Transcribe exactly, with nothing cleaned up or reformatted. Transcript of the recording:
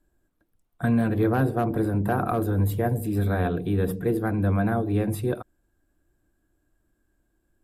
En arribar es van presentar als ancians d'Israel i després van demanar audiència al rei.